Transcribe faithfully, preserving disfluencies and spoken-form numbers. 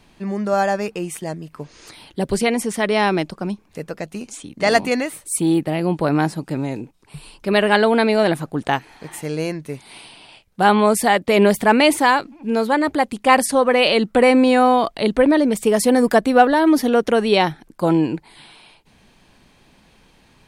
el mundo árabe e islámico. La poesía necesaria me toca a mí. ¿Te toca a ti? Sí. ¿Ya la tienes? Sí, traigo un poemazo que me, que me regaló un amigo de la facultad. Excelente. Vamos a de nuestra mesa, nos van a platicar sobre el premio, el premio a la investigación educativa. Hablábamos el otro día con